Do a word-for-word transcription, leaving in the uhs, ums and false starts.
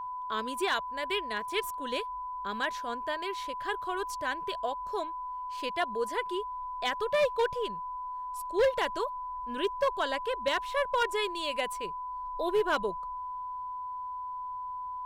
আমি যে আপনাদের নাচের স্কুলে আমার সন্তানের শেখার খরচ টানতে অক্ষম সেটা বোঝা কি এতটাই কঠিন? স্কুলটা তো নৃত্যকলাকে ব্যবসার পর্যায়ে নিয়ে গেছে। অভিভাবক